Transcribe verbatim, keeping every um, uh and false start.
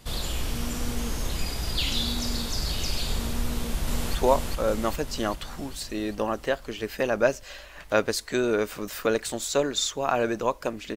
Euh, mais en fait il y a un trou, c'est dans la terre que je l'ai fait à la base euh, parce que euh, faut, fallait que son sol soit à la bedrock comme je l'ai